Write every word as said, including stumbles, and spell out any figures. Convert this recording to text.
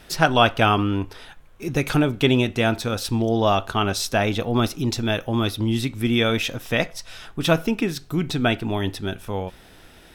It's had like um they're kind of getting it down to a smaller kind of stage, almost intimate, almost music video-ish effect, which I think is good to make it more intimate for